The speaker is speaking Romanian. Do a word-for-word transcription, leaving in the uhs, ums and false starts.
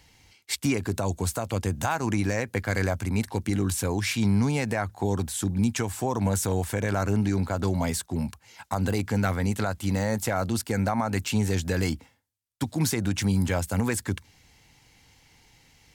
Știe cât au costat toate darurile pe care le-a primit copilul său și nu e de acord sub nicio formă să ofere la rândul un cadou mai scump. Andrei, când a venit la tine, ți-a adus chendama de cincizeci de lei. Tu cum să-i duci mingea asta? Nu vezi cât